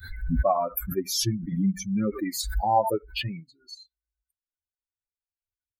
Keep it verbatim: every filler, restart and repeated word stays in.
but they soon begin to notice other changes.